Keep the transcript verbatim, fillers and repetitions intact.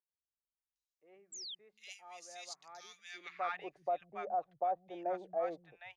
एहि विशिष्ट आ व्यावहारिक शिल्पक उत्पत्ति स्पष्ट नहि अछि।